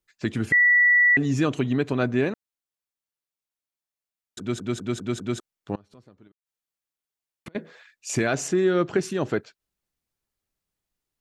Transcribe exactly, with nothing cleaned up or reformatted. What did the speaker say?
C'est que tu veux faire analyser entre guillemets ton A D N. De, de, de, de, de, pour l'instant, c'est un peu. C'est assez euh, précis en fait.